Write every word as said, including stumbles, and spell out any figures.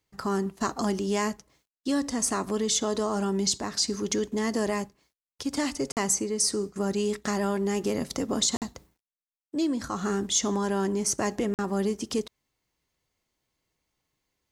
مکان، فعالیت یا تصور شاد و آرامش بخشی وجود ندارد که تحت تأثیر سوگواری قرار نگرفته باشد. نمیخواهم شما را نسبت به مواردی که